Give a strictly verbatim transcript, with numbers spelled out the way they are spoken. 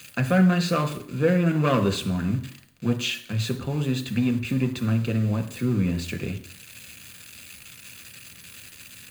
I find myself very unwell this morning, which I suppose is to be imputed to my getting wet through yesterday.